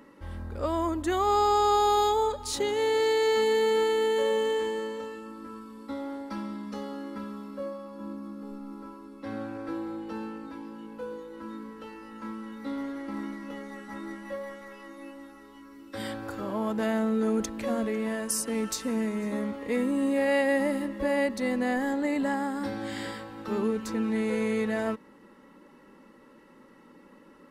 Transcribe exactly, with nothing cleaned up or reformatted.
共同情。Cold and loot candy and say Tim in it bed in a lila good to need a